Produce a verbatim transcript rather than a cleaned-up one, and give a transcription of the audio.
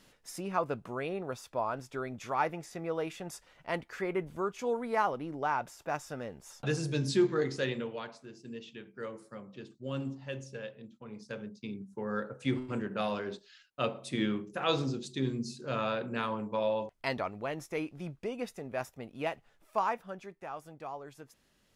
see how the brain responds during driving simulations, and created virtual reality lab specimens. This has been super exciting to watch this initiative grow from just one headset in twenty seventeen for a few hundred dollars up to thousands of students uh, now involved. And on Wednesday, the biggest investment yet, five hundred thousand dollars of